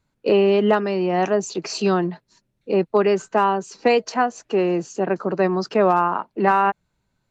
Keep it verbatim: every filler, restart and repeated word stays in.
eh, la medida de restricción. Eh, por estas fechas, que es, recordemos que va la